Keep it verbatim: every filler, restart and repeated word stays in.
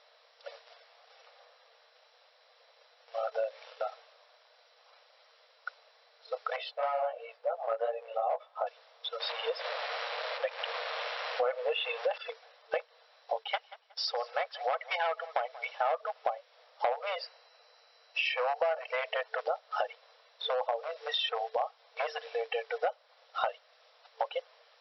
Mother-in-law. So Krishna is the mother-in-law of Hari. So she is victim. Why? Because she is a female, right? Okay. So next, what we have to find? We have to find how is Shobha related to the Hari. So how is this Shobha is related to the Hari? Okay.